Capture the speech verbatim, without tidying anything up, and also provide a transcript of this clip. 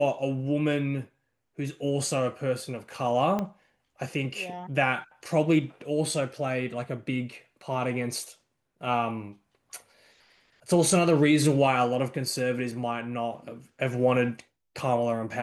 a, a woman who's also a person of color, I think yeah. that probably also played like a big part against. Um, it's also another reason why a lot of conservatives might not have, have wanted Kamala in